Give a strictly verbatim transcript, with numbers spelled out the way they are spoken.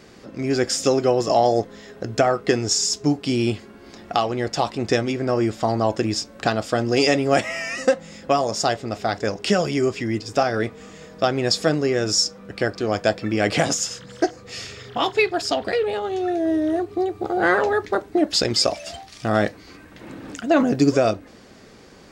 Music still goes all dark and spooky uh, when you're talking to him, even though you found out that he's kind of friendly anyway. Well, aside from the fact that he'll kill you if you read his diary. So, I mean, as friendly as a character like that can be, I guess. All people are so great. Same self. Alright. I think I'm going to do the